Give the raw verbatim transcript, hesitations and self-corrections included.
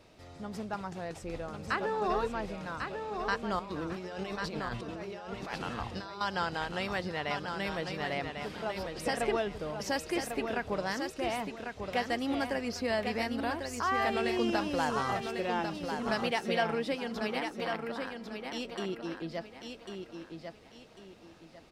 No em sento massa bé els cigrons. Ah, no? Podeu imaginar. Ah, no? Ah, no, no imaginar. Bueno, no. No, no, no, no imaginarem, no imaginarem. Saps què, saps què estic recordant? Que tenim una tradició de divendres que no l'he contemplada. Però mira, mira el Roger i ens mirem, mira el Roger i ens mirem, i ja...